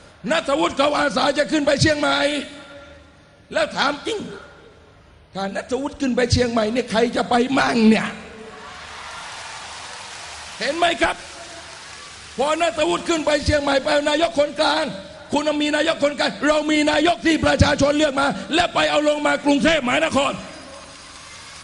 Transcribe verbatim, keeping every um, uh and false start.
นัทวุฒิเขาอาสาจะขึ้นไปเชียงใหม่แล้วถามจริงถ้านัทวุฒิขึ้นไปเชียงใหม่เนี่ยใครจะไปมั่งเนี่ยเห็นไหมครับพอนัทวุฒิขึ้นไปเชียงใหม่ไปนายกคนกลางคุณมีนายกคนกลางเรามีนายกที่ประชาชนเลือกมาและไปเอาลงมากรุงเทพมหานคร